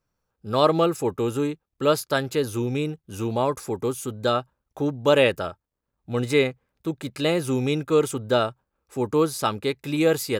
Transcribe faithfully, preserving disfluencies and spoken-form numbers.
Normal फोटोजूय plus तांचे zoom in zoom out photos सुद्दां खूब बरे येता म्हणजे तूं कितलेंय झूम इन कर सुद्दां फोटोज सामके क्लियर्स येत.